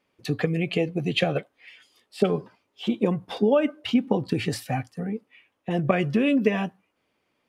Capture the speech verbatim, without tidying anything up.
to communicate with each other. So he employed people to his factory, and by doing that,